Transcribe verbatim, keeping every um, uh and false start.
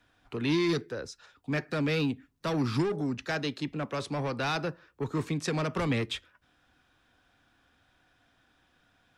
Tolitas, como é que também está o jogo de cada equipe na próxima rodada, porque o fim de semana promete.